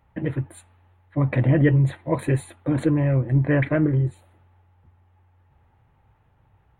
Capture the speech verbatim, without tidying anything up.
benefits for Canadian Forces personnel and their families.